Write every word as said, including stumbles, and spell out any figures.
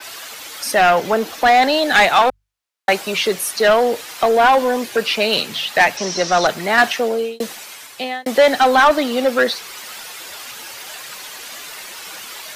So when planning, I always feel like you should still allow room for change that can develop naturally, and then allow the universe